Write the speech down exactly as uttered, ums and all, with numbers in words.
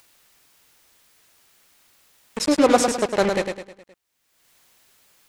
Eso es lo más importante.